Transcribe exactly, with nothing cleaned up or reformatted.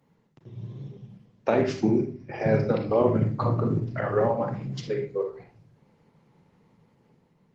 Thai food has the lovely coconut aroma and flavor.